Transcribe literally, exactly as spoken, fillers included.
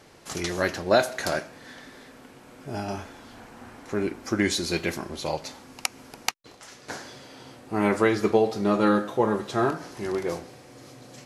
the right to left cut uh, pr produces a different result. Alright, I've raised the bolt another quarter of a turn. Here we go.